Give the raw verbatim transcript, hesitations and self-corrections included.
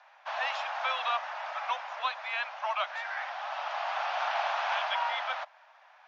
Patient build-up, but not quite the end product. And the keeper...